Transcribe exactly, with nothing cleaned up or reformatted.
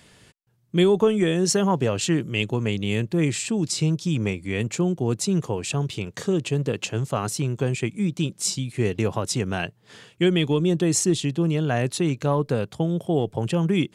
美国官员三号表示，美国每年对数千亿美元中国进口商品课征的惩罚性关税预定七月六号届满。由于美国面对四十多年来最高的通货膨胀率，